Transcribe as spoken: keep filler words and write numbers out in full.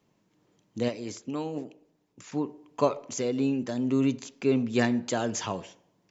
there is no food court selling Tandoori Chicken behind Charles' house